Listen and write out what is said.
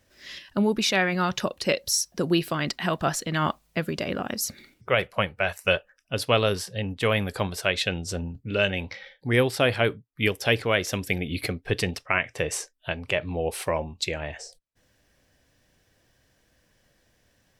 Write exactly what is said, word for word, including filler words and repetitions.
And we'll be sharing our top tips that we find help us in our everyday lives. Great point, Beth, that as well as enjoying the conversations and learning, we also hope you'll take away something that you can put into practice and get more from G I S.